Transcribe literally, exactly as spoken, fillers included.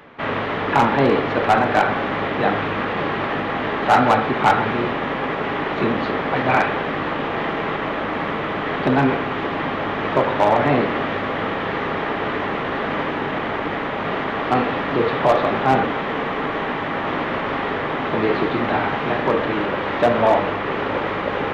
ทำให้สถานการณ์อย่างสามวันที่ผ่านมานี้สิ้นสุดไปได้ฉะนั้นก็ขอให้โดยเฉพาะสองท่านพลเอกสุจินดาและพลตรีจำลอง